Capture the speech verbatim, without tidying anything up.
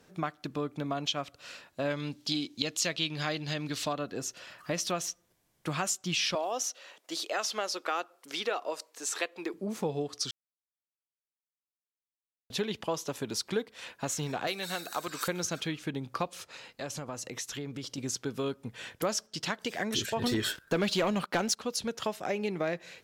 Magdeburg eine Mannschaft, ähm, die jetzt ja gegen Heidenheim gefordert ist. Heißt, du hast, du hast die Chance, dich erstmal sogar wieder auf das rettende Ufer hochzustellen. Natürlich brauchst du dafür das Glück, hast nicht in der eigenen Hand, aber du könntest natürlich für den Kopf erstmal was extrem Wichtiges bewirken. Du hast die Taktik angesprochen, Definitiv. Da möchte ich auch noch ganz kurz mit drauf eingehen, weil